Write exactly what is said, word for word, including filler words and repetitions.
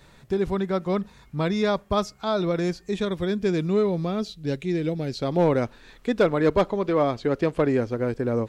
telefónica con María Paz Álvarez, ella referente de Nuevo Más de aquí de Loma de Zamora. ¿Qué tal, María Paz? ¿Cómo te va? Sebastián Farías, acá de este lado.